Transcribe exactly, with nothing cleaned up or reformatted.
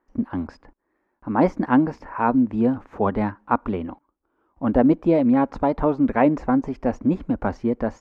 Angst? Am meisten Angst haben wir vor der Ablehnung. Und damit dir im Jahr zweitausenddreiundzwanzig das nicht mehr passiert, dass